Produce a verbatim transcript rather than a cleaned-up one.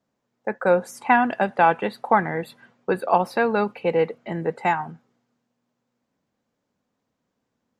The ghost town of Dodges Corners was also located in the town.